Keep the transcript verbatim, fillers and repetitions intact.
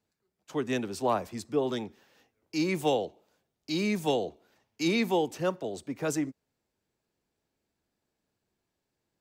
toward the end of his life. He's building evil, evil, evil temples because he